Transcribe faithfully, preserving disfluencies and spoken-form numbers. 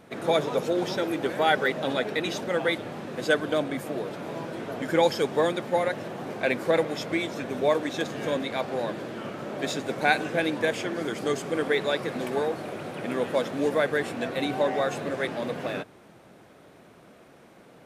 It causes the whole assembly to vibrate unlike any spinner rate has ever done before. You could also burn the product at incredible speeds due to the water resistance on the upper arm. This is the patent-pending death shimmer. There's no spinner rate like it in the world, and it will cause more vibration than any hardwire spinner rate on the planet.